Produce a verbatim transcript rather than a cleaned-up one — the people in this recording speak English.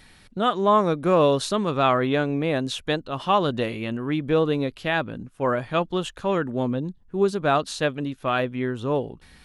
Not long ago, some of our young men spent a holiday in rebuilding a cabin for a helpless colored woman who was about seventy-five years old.